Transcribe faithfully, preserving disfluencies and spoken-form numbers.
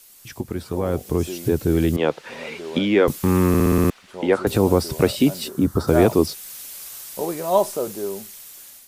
присылают, просят ты этого или нет. И м- я хотел вас спросить и посоветоваться.